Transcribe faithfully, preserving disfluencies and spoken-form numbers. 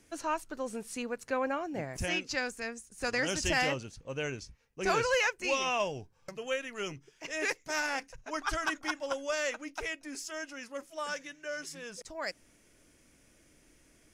those hospitals and see what's going on there. Saint Joseph's. So there's, there's the tent. Saint Joseph's. Oh, there it is. Look totally at this. Empty. Whoa. The waiting room. It's packed. We're turning people away. We can't do surgeries. We're flying in nurses. Torrance.